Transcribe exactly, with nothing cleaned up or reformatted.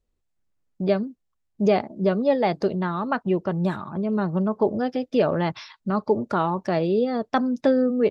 giống dạ giống như là tụi nó mặc dù còn nhỏ nhưng mà nó cũng có cái kiểu là nó cũng có cái ờ, tâm tư nguyện